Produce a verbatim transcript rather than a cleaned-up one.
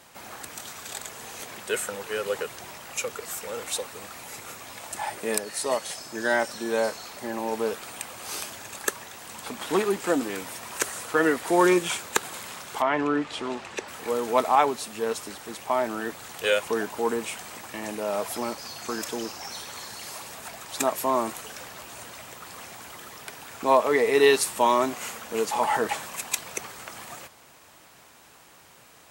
It'd be different if we had like a chunk of flint or something. Yeah, it sucks. You're gonna have to do that here in a little bit. Completely primitive. Primitive cordage, pine roots, or what I would suggest is, is pine root yeah. for your cordage, and uh, flint for your tool. It's not fun. Well, okay, it is fun, but it's hard.